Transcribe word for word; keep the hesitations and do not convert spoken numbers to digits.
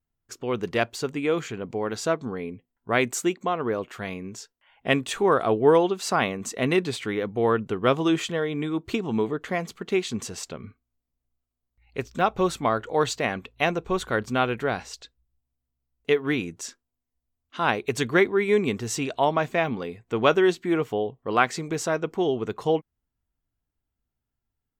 explore the depths of the ocean aboard a submarine, ride sleek monorail trains, and tour a world of science and industry aboard the revolutionary new People Mover transportation system. It's not postmarked or stamped, and the postcard's not addressed. It reads, "Hi, it's a great reunion to see all my family. The weather is beautiful, relaxing beside the pool with a cold